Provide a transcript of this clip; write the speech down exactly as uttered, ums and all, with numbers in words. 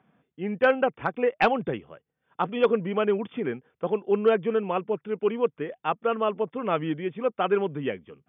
ইন্টার্নরা থাকলে এমনটাই হয়। আপনি যখন বিমানে উঠছিলেন তখন অন্য একজনের মালপত্রের পরিবর্তে আপনার মালপত্র নামিয়ে দিয়েছিল তাদের মধ্যেই একজন।